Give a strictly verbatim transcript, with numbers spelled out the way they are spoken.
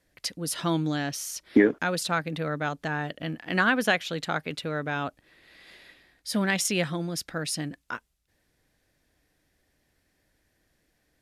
was homeless. Yeah. I was talking to her about that. And, and I was actually talking to her about, so when I see a homeless person, I,